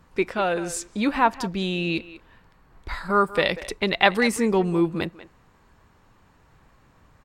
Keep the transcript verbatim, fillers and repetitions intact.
because you have to be perfect in every single movement